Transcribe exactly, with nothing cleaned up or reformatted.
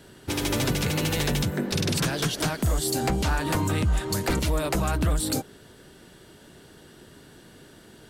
Скажешь так просто о любви, мы как двое подростков.